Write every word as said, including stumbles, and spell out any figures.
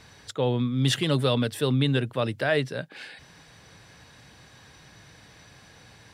Ze komen misschien ook wel met veel mindere kwaliteit. Hè.